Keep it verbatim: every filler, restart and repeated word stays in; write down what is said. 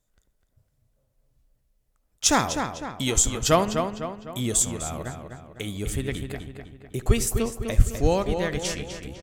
Ciao, Ciao, io sono John, John io sono Laura e io Federica e questo è Fuori dai Recinti,